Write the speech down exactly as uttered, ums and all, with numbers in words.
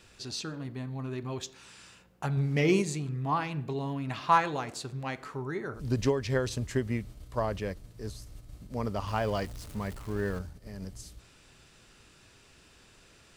This has certainly been one of the most amazing, mind-blowing highlights of my career. The George Harrison Tribute Project is one of the highlights of my career, and it's